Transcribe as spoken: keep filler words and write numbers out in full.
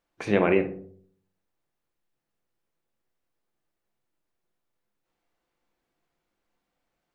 ¿Qué se llamaría?